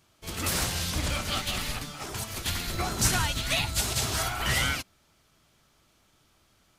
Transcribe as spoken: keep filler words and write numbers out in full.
Try this!